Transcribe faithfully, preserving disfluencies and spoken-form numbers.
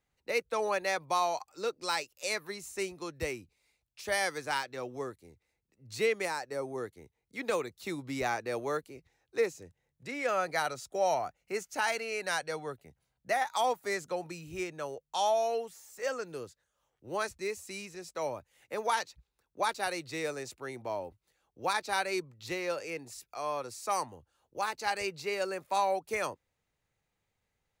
They throwing that ball, look like every single day. Travis out there working. Jimmy out there working. You know the Q B out there working. Listen, Deion got a squad. His tight end out there working. That offense going to be hitting on all cylinders once this season starts. And watch, watch how they gel in spring ball. Watch how they gel in uh, the summer. Watch how they gel in fall camp.